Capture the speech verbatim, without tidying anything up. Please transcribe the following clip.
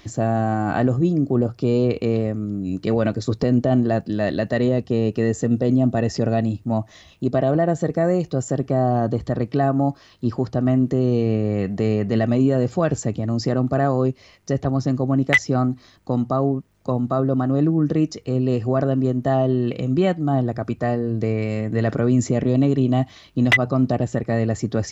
a, a los vínculos que, eh, que, bueno, que sustentan la, la, la tarea que, que desempeñan para ese organismo. Y para hablar acerca de esto, acerca de este reclamo y justamente de, de la medida de fuerza que anunciaron para hoy, ya estamos en comunicación con Paul con Pablo Manuel Ulrich. Él es guarda ambiental en Viedma, en la capital de, de la provincia de Río Negrina, y nos va a contar acerca de la situación.